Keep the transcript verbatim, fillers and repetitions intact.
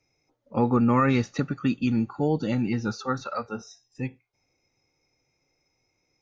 Ogonori is typically eaten cold and is a source of the thick